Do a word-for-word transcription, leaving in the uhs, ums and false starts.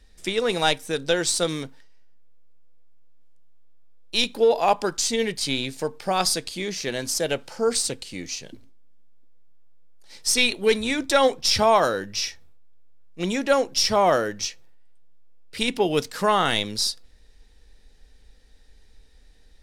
feeling like that there's some equal opportunity for prosecution instead of persecution. See, when you don't charge, when you don't charge people with crimes,